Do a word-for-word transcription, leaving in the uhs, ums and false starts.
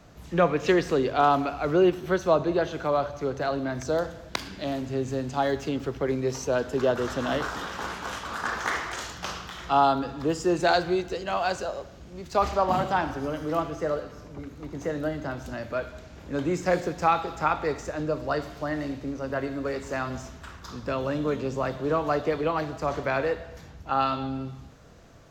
No, but seriously, um, I really, first of all, a big yashar kavach to, to Eli Mensar and his entire team for putting this uh, together tonight. Um, this is, as we, you know, as uh, we've talked about a lot of times, we don't, we don't have to say it, we, we can say it a million times tonight, but, you know, these types of to- topics, end-of-life planning, things like that, even the way it sounds, the language is like, we don't like it, we don't like to talk about it. Um,